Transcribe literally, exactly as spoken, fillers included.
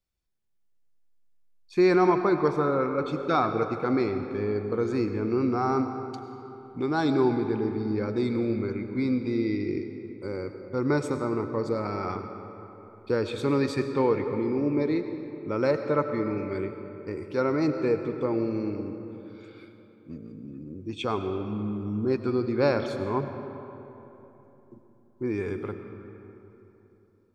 Sì, no, ma poi questa, la città praticamente, Brasilia, non ha, non ha i nomi delle vie, ha dei numeri, quindi eh, per me è stata una cosa, cioè ci sono dei settori con i numeri, la lettera più i numeri, e chiaramente è tutto un, diciamo, un metodo diverso, no? Quindi è pra-